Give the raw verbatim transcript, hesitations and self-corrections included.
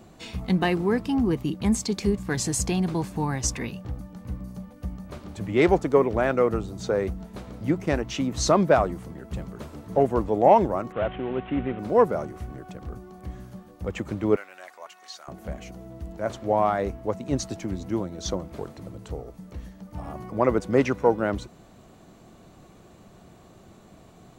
and by working with the Institute for Sustainable Forestry. To be able to go to landowners and say, you can achieve some value from your timber. Over the long run, perhaps you will achieve even more value from your timber, but you can do it in an ecologically sound fashion. That's why what the Institute is doing is so important to the Atoll. Um, one of its major programs